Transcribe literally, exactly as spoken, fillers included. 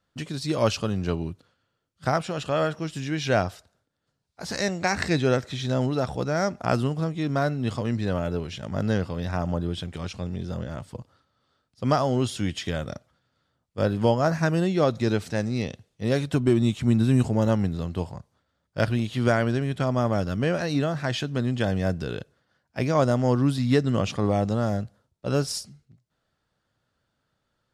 اینجا که یه آشغال اینجا بود، خم شد آشغال براش کشت تو جیبش رفت. اصلا انقدر خجالت کشیدم اون روز از خودم، از اون گفتم که من میخوام این پیرمرده باشم، من نمیخوام این حمالی باشم که آشغال میریزم این حرفا. مثلا من اون روز سویچ کردم. ولی واقعا همینا یاد گرفتنیه. یعنی اگه تو ببینی یکی میندازه میگی خب منم میندازم تو خون. وقتی یکی ور میده میگه تو هم من وردم. ببین ایران هشتاد میلیون جمعیت داره. اگه آدما روزی یه دونه آشغال بردارن، بعد از